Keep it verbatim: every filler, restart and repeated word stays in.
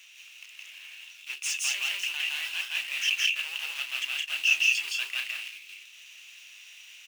Mit zwei kleinen Reihen im Schlepptau hat man manchmal ganz schön zu vergessen.